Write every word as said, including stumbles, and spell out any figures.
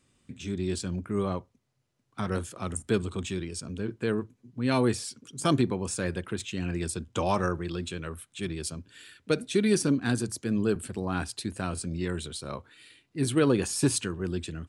Judaism grew up out of out of biblical Judaism. There, there, we always, some people will say that Christianity is a daughter religion of Judaism, but Judaism, as it's been lived for the last two thousand years or so, is really a sister religion of